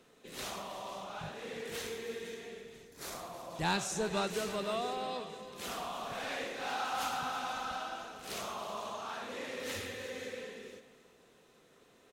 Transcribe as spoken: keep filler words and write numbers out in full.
دست بالا بالا.